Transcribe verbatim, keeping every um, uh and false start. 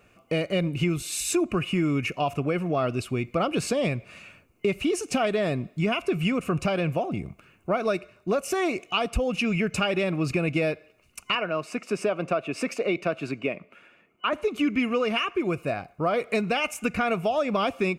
and, and he was super huge off the waiver wire this week. But I'm just saying, if he's a tight end, you have to view it from tight end volume, right? Like, let's say I told you your tight end was going to get, I don't know, six to seven touches, six to eight touches a game. I think you'd be really happy with that, right? And that's the kind of volume I think